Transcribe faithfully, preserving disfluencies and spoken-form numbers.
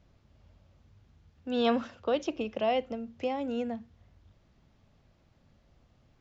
мем котик играет на пианино